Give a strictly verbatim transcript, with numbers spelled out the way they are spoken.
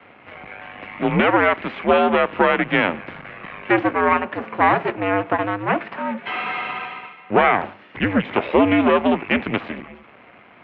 You'll never have to swallow that pride again. There's a Veronica's Closet marathon on Lifetime. Wow, you've reached a whole new level of intimacy.